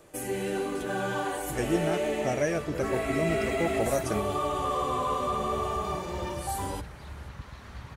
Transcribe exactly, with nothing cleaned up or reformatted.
Gehienak garraiatutako kilometroko kobratzen du.